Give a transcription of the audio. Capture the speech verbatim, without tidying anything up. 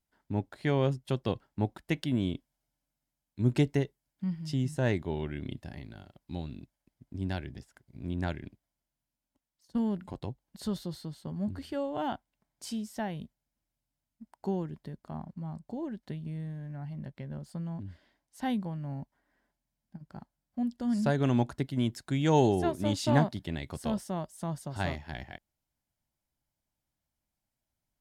目標はちょっと目的に向けて小さいゴールみたいなもんになるですか、になること？そうそうそうそう、目標は小さいゴールというか、うん、まあゴールというのは変だけど、その最後のなんか本当に最後の目的に着くようにしなきゃいけないこと。そうそうそうそうそう、はいはいはい。